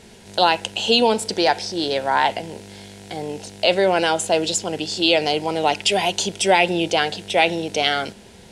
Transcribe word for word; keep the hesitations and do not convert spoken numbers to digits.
like, he wants to be up here, right? And and everyone else, they would just want to be here, and they want to, like, drag, keep dragging you down, keep dragging you down.